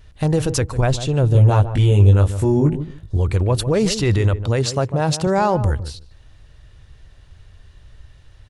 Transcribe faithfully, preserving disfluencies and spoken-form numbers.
And if it's a question of there not being enough food, look at what's wasted in a place like Master Albert's.